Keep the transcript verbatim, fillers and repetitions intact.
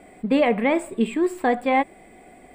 They address issues such as